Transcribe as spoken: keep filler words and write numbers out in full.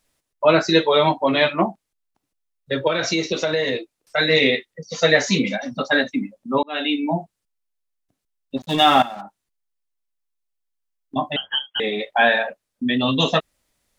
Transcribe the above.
Ahora sí le podemos poner, ¿no? Después ahora sí esto sale, sale, esto sale así, mira, esto sale así, mira. Logaritmo es una, ¿no? Eh, eh, menos dos